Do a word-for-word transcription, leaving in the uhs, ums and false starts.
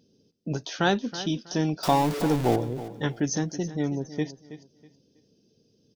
The tribal chieftain called for the boy, and presented him with fifty